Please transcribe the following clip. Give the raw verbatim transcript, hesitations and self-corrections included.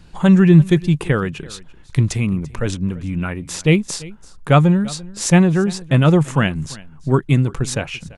one hundred fifty carriages containing the President of the United States, governors, senators, and other friends were in the procession.